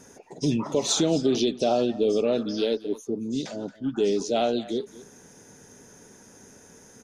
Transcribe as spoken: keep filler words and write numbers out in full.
Une portion végétale devra lui être fournie en plus des algues.